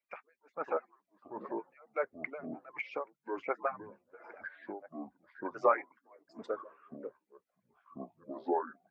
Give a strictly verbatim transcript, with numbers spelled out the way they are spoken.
مثلا يقول لك لا انا مش شرط مش لازم اعمل ديزاين مثلا